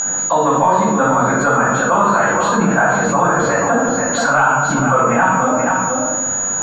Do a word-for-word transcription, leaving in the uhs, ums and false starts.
El depòsit d'emmagatzematge de les aigües sanitàries de la caseta serà impermeable.